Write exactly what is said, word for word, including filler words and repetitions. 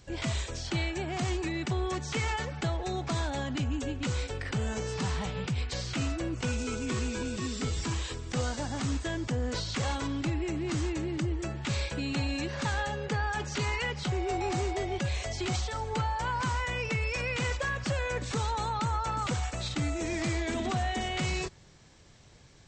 千语不见，都把你刻在心底。短暂的相遇，遗憾的结局，今生唯一的执着，只为